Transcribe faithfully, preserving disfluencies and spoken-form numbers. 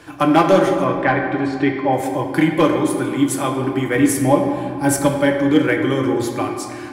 Another uh, characteristic of a creeper rose, the leaves are going to be very small as compared to the regular rose plants.